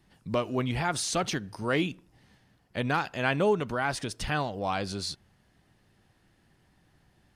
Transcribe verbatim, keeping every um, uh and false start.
But when you have such a great and not and I know Nebraska's talent-wise is